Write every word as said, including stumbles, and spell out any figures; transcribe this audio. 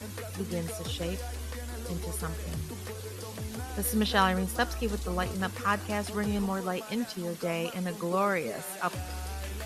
begins to shape into something. This is Michelle Irene Stupski with the Lighten Up Podcast, bringing more light into your day in a glorious, up